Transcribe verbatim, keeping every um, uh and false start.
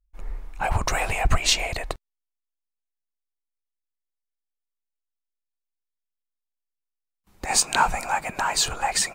I would really appreciate it. There's nothing like a nice relaxing